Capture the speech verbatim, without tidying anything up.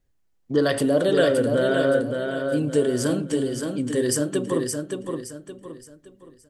De la que la la verdad, interesante, interesante, interesante por,